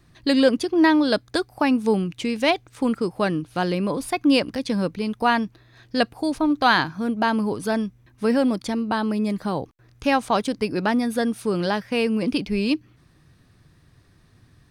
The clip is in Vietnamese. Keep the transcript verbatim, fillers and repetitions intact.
Lực lượng chức năng lập tức khoanh vùng, truy vết, phun khử khuẩn và lấy mẫu xét nghiệm các trường hợp liên quan, lập khu phong tỏa hơn ba mươi hộ dân với hơn một trăm ba mươi nhân khẩu. Theo Phó Chủ tịch Ủy ban Nhân dân phường La Khê Nguyễn Thị Thúy,